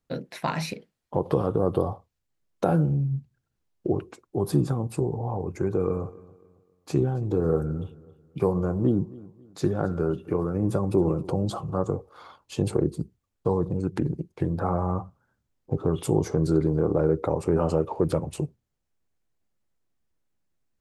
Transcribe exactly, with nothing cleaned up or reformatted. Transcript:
的发现。哦，对啊，对啊，对啊。但我我自己这样做的话，我觉得接案的人有能力接案的有能力这样做的人，通常他的薪水一定都一定是比比他那个做全职领的来的高，所以他才会这样做。